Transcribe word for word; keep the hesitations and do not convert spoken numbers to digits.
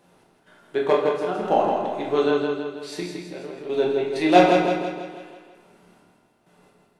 Because it's not a pond, it was a sea, it was a sea level.